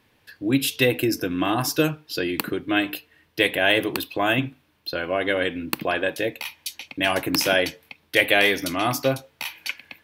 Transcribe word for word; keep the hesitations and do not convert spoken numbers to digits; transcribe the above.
which deck is the master. So you could make deck A if it was playing. So if I go ahead and play that deck, now I can say deck A is the master.